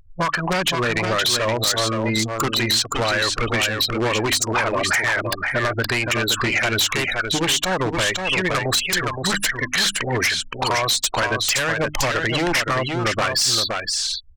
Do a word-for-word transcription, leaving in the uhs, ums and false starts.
While congratulating ourselves on the goodly supply of provisions and water we still had on hand, and on the dangers we had escaped, we were startled by hearing a most terrific explosion caused by the tearing apart of a huge mountain of ice.